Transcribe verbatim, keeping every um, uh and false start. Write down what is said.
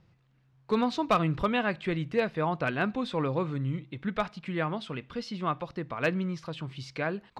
Commençons par une première actualité afférente à l'impôt sur le revenu et plus particulièrement sur les précisions apportées par l'administration fiscale